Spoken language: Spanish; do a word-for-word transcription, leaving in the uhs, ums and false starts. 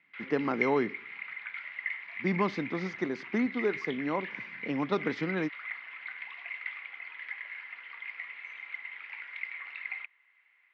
el tema de hoy. Vimos entonces que el Espíritu del Señor, en otras versiones,